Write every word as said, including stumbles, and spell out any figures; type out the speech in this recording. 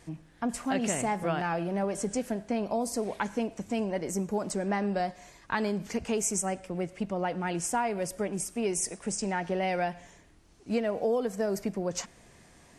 I'm twenty-seven okay, right. now, you know, it's a different thing. Also, I think the thing that is important to remember, and in cases like with people like Miley Cyrus, Britney Spears, Christina Aguilera, you know, all of those people were